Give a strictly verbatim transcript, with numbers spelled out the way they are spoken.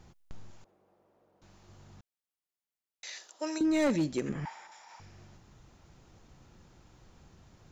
У меня видимо